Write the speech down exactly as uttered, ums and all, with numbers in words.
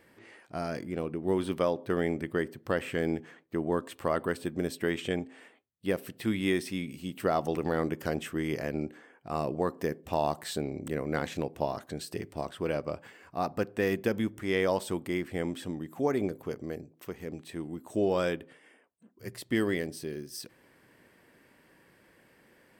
Uh, you know, the Roosevelt during the Great Depression, the Works Progress Administration. Yeah, for two years he he traveled around the country and uh, worked at parks and, you know, national parks and state parks, whatever. Uh, but the W P A also gave him some recording equipment for him to record experiences.